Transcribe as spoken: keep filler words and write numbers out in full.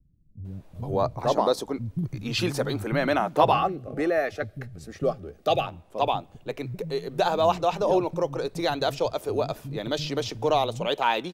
هو عشان طبعًا. بس يكون يشيل سبعين في المية منها طبعا بلا شك، بس مش لوحده يعني. طبعا طبعا، لكن ابداها بقى واحده واحده. اول ما الكره تيجي عند قفشه وقف وقف يعني، مشي مشي الكره على سرعتها عادي،